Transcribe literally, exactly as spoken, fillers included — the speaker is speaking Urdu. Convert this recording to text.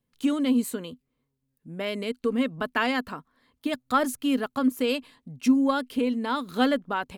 کیوں نہیں سنی؟ میں نے تمہیں بتایا تھا کہ قرض کی رقم سے جوا کھیلنا غلط بات ہے۔